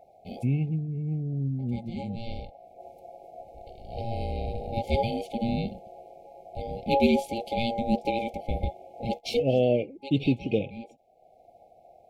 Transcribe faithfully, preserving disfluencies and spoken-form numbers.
うーん。でですね、えー、わかんないですけど、あの、エベレストをトライ登ってみるとか、めっちゃ、ああ、いついつで